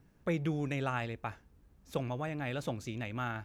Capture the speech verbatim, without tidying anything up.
ไปดูในไลน์เลยปะส่งมาว่ายังไงแล้วส่งสีไหนมา